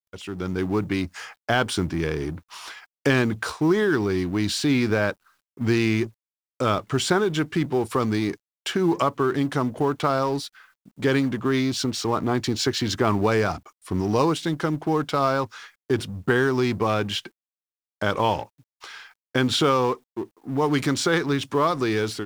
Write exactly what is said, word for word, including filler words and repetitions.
than they would be absent the aid. And clearly we see that the uh, percentage of people from the two upper income quartiles getting degrees since the nineteen sixties has gone way up. From the lowest income quartile, it's barely budged at all. And so what we can say, at least broadly, is there